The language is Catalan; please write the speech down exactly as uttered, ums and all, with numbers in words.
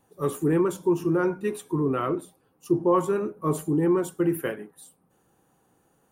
Els fonemes consonàntics coronals s'oposen als fonemes perifèrics.